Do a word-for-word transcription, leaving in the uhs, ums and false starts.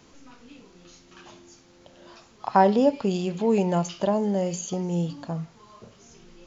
олег и его иностранная семейка